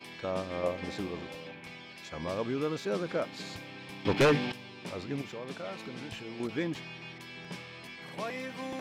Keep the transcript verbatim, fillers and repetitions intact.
כמסירות הזאת. שאמר רבי יהודה הנשיא וכעס. אוקיי? אז אם הוא שמע וכעס, כנראה שהוא הבין ש...